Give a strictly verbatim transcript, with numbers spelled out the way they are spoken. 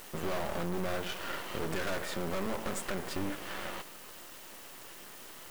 voir en images des réactions vraiment instinctives.